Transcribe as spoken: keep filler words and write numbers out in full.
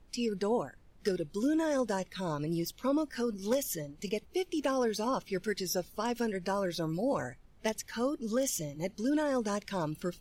to your door. Go to Blue Nile dot com and use promo code LISTEN to get fifty dollars off your purchase of five hundred dollars or more. That's code LISTEN at Blue Nile dot com for